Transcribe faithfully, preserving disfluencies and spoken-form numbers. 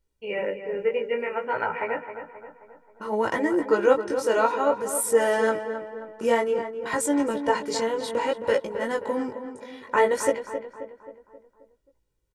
تنزلي الجيم مثلا او حاجه؟ هو انا جربت بصراحة، بس آه، يعني حاسة اني مرتحتش. يعني انا مش بحب ان انا اكون على نفس